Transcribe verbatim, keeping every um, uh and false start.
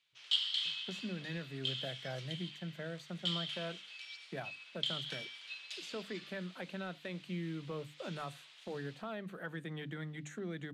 listen to an interview with that guy, maybe Tim Ferriss, something like that. Yeah, that sounds great. Sophie, Kim, I cannot thank you both enough for your time, for everything you're doing. You truly do